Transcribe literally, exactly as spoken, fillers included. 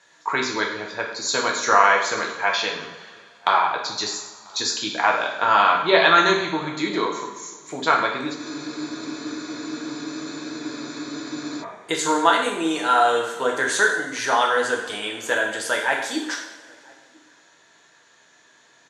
crazy work. You have to have to so much drive, so much passion uh, to just just keep at it. Uh, yeah, and I know people who do do it for, for full time. Like it is. It's reminding me of like there's certain genres of games that I'm just like I keep.